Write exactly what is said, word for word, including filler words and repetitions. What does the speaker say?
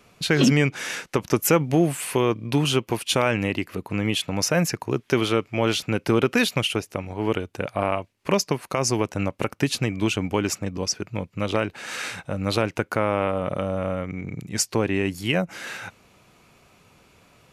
змін. Тобто це був дуже повчальний рік в економічному сенсі, коли ти вже можеш не теоретично щось там говорити, а просто вказувати на практичний, дуже болісний досвід. Ну, на жаль, на жаль, така е, історія є.